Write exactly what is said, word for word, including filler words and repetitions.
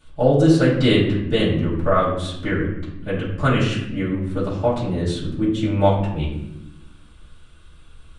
All this I did to bend your proud spirit, and to punish you for the haughtiness with which you mocked me.